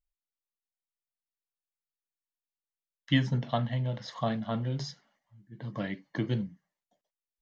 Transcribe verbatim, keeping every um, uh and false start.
Wir sind Anhänger des freien Handels, weil wir dabei gewinnen.